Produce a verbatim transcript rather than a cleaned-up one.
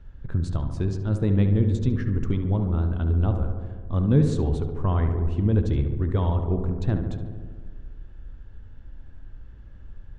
Circumstances, as they make no distinction between one man and another, are no source of pride or humility, regard or contempt.